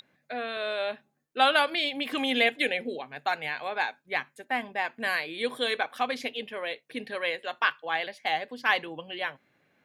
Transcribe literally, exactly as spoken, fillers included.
เออแล้วแล้วมีมีคือมีเล็บอยู่ในหัวไหมตอนเนี้ยว่าแบบอยากจะแต่งแบบไหนยูเคยแบบเข้าไปเช็ค Pinterest Pinterest แล้วปักไว้แล้วแชร์ให้ผู้ชายดูบ้างหรือยัง